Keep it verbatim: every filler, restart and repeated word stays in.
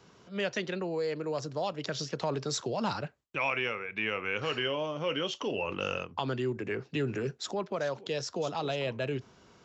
Men jag tänker ändå, Emil, oavsett vad, vi kanske ska ta en liten skål här. Ja, det gör vi, det gör vi. Hörde jag, hörde jag skål? Ja, men det gjorde du. Det gjorde du. Skål på dig och skål alla er där ute